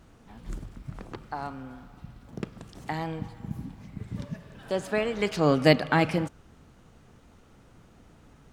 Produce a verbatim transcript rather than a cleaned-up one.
Um, and there's very little that I can